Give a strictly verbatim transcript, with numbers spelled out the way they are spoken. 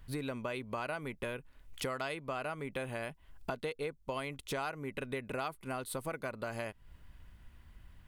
ਦੀ ਲੰਬਾਈ ਬਾਰਾਂ ਮੀਟਰ, ਚੌੜਾਈ ਬਾਰਾਂ ਮੀਟਰ ਹੈ ਅਤੇ ਇਹ ਪੁਆਇੰਟ ਚਾਰ ਮੀਟਰ ਦੇ ਡਰਾਫਟ ਨਾਲ ਸਫ਼ਰ ਕਰਦਾ ਹੈ।